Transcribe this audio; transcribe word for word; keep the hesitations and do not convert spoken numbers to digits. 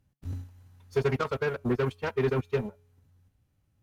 Ses habitants s'appellent les Aoustiens et les Aoustiennes.